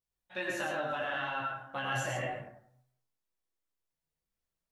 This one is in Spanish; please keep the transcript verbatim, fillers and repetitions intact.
pensado para, para hacer?